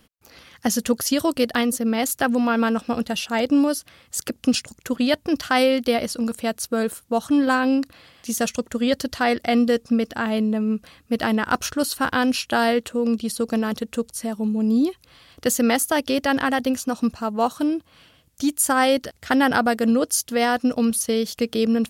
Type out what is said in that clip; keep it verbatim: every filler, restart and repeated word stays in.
Also Tuxiro geht ein Semester, wo man mal nochmal unterscheiden muss. Es gibt einen strukturierten Teil, der ist ungefähr zwölf Wochen lang. Dieser strukturierte Teil endet mit einem mit einer Abschlussveranstaltung, die sogenannte Tuk-Zeremonie. Das Semester geht dann allerdings noch ein paar Wochen. Die Zeit kann dann aber genutzt werden, um sich gegebenenfalls